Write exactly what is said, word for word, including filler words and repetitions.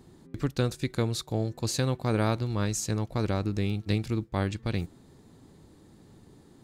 E, portanto, ficamos com cosseno ao quadrado mais seno ao quadrado dentro do par de parênteses.